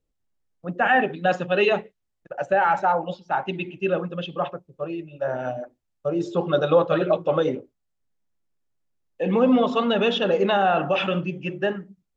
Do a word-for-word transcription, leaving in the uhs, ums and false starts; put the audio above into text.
وانت عارف انها سفريه تبقى ساعه، ساعه ونص، ساعتين بالكتير لو انت ماشي براحتك في طريق ال- طريق السخنه ده اللي هو طريق القطاميه. المهم وصلنا يا باشا، لقينا البحر نضيف جدا.